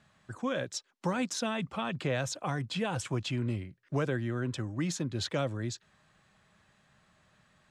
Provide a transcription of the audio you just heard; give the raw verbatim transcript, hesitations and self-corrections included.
or quits, Brightside Podcasts are just what you need. Whether you're into recent discoveries,